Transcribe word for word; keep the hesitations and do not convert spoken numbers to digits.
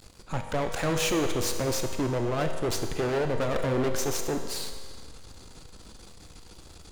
I felt how short a space of human life was the period of our own existence.